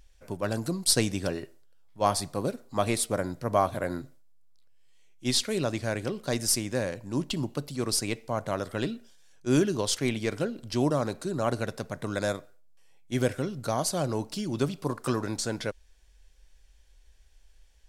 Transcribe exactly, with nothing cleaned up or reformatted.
வழங்கும் செய்திகள். வாசிப்பவர் மகேஸ்வரன் பிரபாகரன். இஸ்ரேல் அதிகாரிகள் கைது செய்த நூற்றி முப்பத்தி ஒரு செயற்பாட்டாளர்களில் ஏழு ஆஸ்திரேலியர்கள் ஜோர்டானுக்கு நாடு கடத்தப்பட்டுள்ளனர். இவர்கள் காசா நோக்கி உதவிப் பொருட்களுடன் சென்ற